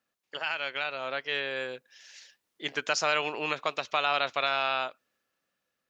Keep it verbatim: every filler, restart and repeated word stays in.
Claro, claro, habrá que intentar saber un- unas cuantas palabras para,